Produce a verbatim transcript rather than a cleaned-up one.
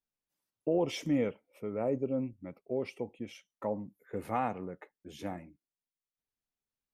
Oorsmeer verwijderen met oorstokjes kan gevaarlijk zijn.